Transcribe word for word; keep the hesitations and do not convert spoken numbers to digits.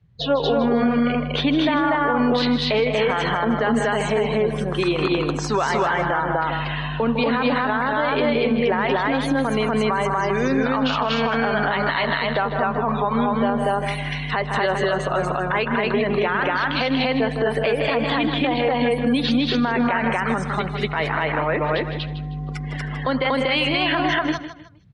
um Kinder und Eltern und das Verhältnis gehen zueinander. Und wir haben gerade in den Gleichnissen von den zwei Söhnen auch schon einen Eindruck davon bekommen, dass, falls ihr das aus eurem eigenen gar nicht kennt, dass das Eltern-Kind-Verhältnis nicht immer ganz konfliktfrei läuft. Und deswegen habe ich